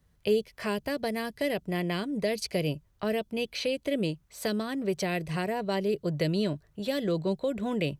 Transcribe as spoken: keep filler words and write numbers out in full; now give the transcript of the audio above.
एक खाता बनाकर अपना नाम दर्ज करें और अपने क्षेत्र में समान विचारधारा वाले उद्यमियों या लोगों को ढूंढें।